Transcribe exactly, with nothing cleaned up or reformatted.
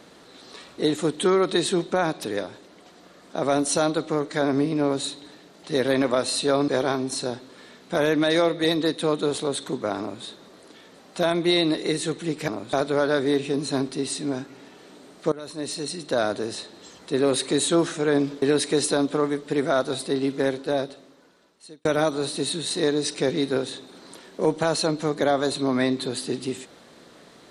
el futuro de su patria, avanzando por caminos de renovación y esperanza para el mayor bien de todos los cubanos. También he suplicado a la Virgen Santísima por las necesidades de los que sufren, de los que están privados de libertad, separados de sus seres queridos o pasan por graves momentos de dificultad.